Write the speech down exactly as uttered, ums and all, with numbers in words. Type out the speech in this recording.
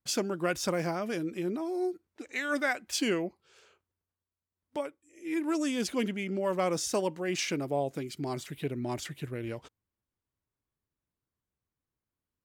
some regrets that I have, and, and I'll air that too. But it really is going to be more about a celebration of all things Monster Kid and Monster Kid Radio.